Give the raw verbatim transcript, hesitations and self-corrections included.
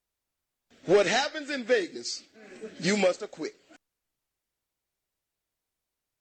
What happens in Vegas, you must acquit.